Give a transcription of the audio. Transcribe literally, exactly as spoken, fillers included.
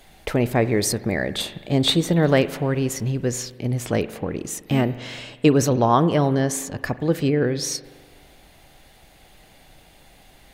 twenty-five years of marriage. And she's in her late forties, and he was in his late forties. And it was a long illness, a couple of years.